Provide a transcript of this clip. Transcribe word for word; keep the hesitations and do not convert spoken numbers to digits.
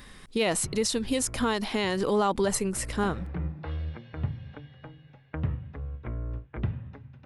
Yes, it is from his kind hand all our blessings come.